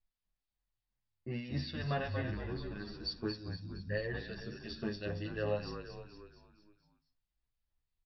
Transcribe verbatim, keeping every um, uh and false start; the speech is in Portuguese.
E isso é maravilhoso, essas coisas do universo, essas questões da vida, elas